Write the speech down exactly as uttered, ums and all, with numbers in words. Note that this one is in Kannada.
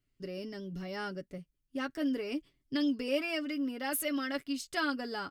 ಆದ್ರೆ ನಂಗ್ ಭಯ ಆಗತ್ತೆ, ಯಾಕಂದ್ರೆ ನಂಗ್ ಬೇರೆಯವ್ರಿಗ್ ನಿರಾಸೆ ಮಾಡಕ್ ಇಷ್ಟ ಆಗಲ್ಲ.